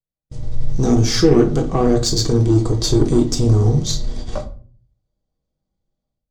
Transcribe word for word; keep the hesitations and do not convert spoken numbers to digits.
Now to short, but Rx is going to be equal to eighteen ohms.